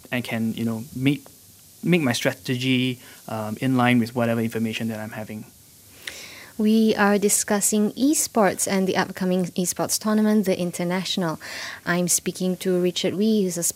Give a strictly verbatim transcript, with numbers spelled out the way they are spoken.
I can, you know, make make my strategy um, in line with whatever information that I'm having. We are discussing esports and the upcoming esports tournament, the International. I'm speaking to Richard Wee, who's a